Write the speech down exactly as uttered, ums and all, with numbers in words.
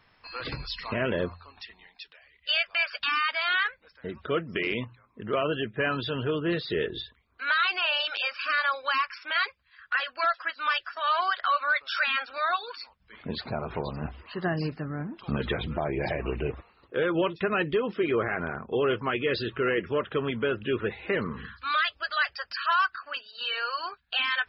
Hello. Is this Adam? It could be. It rather depends on who this is. My name is Hannah Waxman. I work with Mike Claude over at Transworld. It's California. Should I leave the room? No, just bow your head will do. Uh, what can I do for you, Hannah? Or if my guess is correct, what can we both do for him? Mike would like to talk with you and a